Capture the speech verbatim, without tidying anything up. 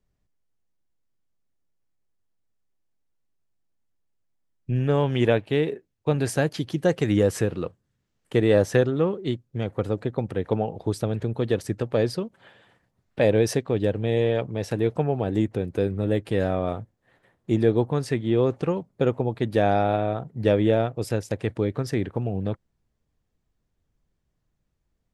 No, mira que cuando estaba chiquita quería hacerlo. Quería hacerlo y me acuerdo que compré como justamente un collarcito para eso, pero ese collar me, me salió como malito, entonces no le quedaba. Y luego conseguí otro, pero como que ya, ya había, o sea, hasta que pude conseguir como uno